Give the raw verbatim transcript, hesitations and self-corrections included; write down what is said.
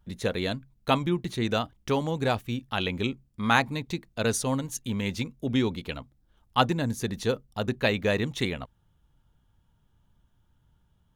തിരിച്ചറിയാൻ കമ്പ്യൂട്ട് ചെയ്ത ടോമോഗ്രാഫി അല്ലെങ്കിൽ മാഗ്നെറ്റിക് റെസൊണൻസ് ഇമേജിംഗ് ഉപയോഗിക്കണം, അതിനനുസരിച്ച് അത് കൈകാര്യം ചെയ്യണം.